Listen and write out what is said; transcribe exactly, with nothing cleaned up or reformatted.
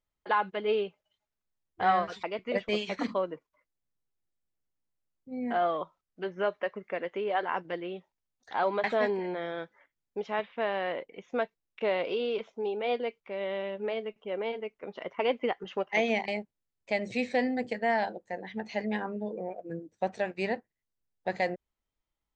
العب باليه. اه آه الحاجات دي مش كاراتيه. مضحكة خالص. أيوة. اه بالظبط، اكل كاراتيه، العب باليه. او مثلا عارفة ك- آه، مش عارفة اسمك ايه، اسمي مالك، آه، مالك يا مالك، مش الحاجات دي لا مش مضحكة. أيوة أيوة. كان في فيلم كده كان أحمد حلمي عامله من فترة كبيرة، فكان